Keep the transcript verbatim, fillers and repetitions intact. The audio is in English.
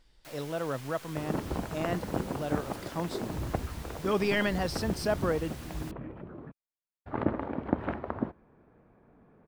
A letter of reprimand and a letter of counseling. Though the airman has since separated,